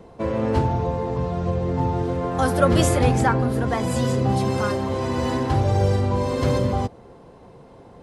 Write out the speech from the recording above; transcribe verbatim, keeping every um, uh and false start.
Zdrobi se nek zakon zrobe zizem, če pa.